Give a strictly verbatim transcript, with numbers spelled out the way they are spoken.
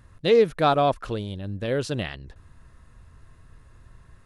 They've got off clean, and there's an end.